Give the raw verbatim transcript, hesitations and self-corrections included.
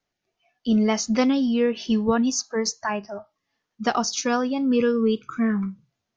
In less than a year he won his first title, the Australian middleweight crown.